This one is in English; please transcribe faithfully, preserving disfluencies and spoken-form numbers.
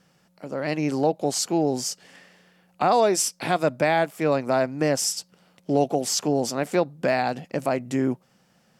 Are there any local schools? I always have a bad feeling that I missed local schools, and I feel bad if I do.